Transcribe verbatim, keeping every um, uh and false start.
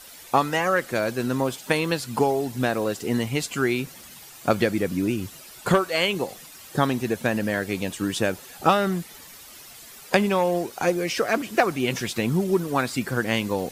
America than the most famous gold medalist in the history of W W E, Kurt Angle, coming to defend America against Rusev. Um, and, you know, I, sure, I mean, that would be interesting. Who wouldn't want to see Kurt Angle